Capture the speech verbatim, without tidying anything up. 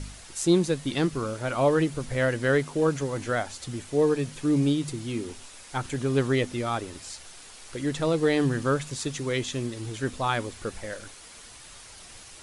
It seems that the Emperor had already prepared a very cordial address to be forwarded through me to you after delivery at the audience, but your telegram reversed the situation and his reply was prepared.